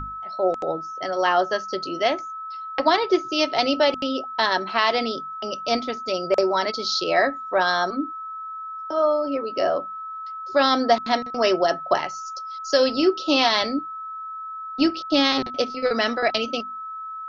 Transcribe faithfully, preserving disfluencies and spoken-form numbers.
holds and allows us to do this. I wanted to see if anybody um, had anything interesting they wanted to share from, oh, here we go, from the Hemingway WebQuest. So you can, you can, if you remember anything